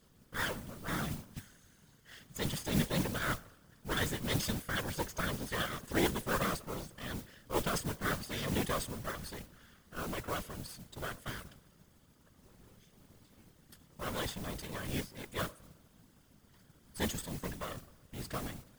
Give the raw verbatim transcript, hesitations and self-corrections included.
It's interesting to think about Isaac mentioned five or six times as well, three of the four Gospels, and Old Testament prophecy and New Testament prophecy uh, make reference to that fact. Revelation nineteen, yeah, he's, he, yeah. It's interesting to think about it. He's coming.